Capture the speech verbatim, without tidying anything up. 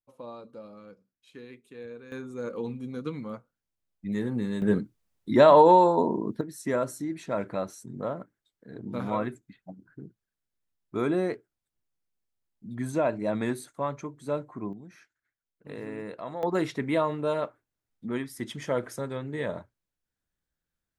Kafada şekereze. Onu dinledin mi? Dinledim dinledim. Ya o tabii siyasi bir şarkı aslında. E, Aha. muhalif bir şarkı. Böyle güzel yani melodisi falan çok güzel kurulmuş. Hı hı. E, ama o da işte bir anda böyle bir seçim şarkısına döndü ya.